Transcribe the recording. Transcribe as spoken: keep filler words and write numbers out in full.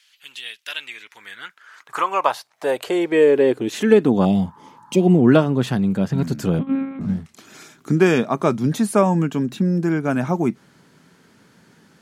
현재 다른 리그들 보면은 그런 걸 봤을 때 케이비엘의 그 신뢰도가 조금은 올라간 것이 아닌가 생각도 음. 들어요. 네. 근데 아까 눈치 싸움을 좀 팀들 간에 하고 있.